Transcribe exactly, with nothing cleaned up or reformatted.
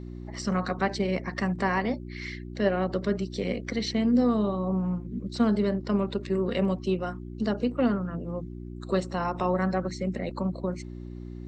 sono capace a cantare, però dopodiché crescendo mh, sono diventata molto più emotiva. Da piccola non avevo questa paura, andavo sempre ai concorsi.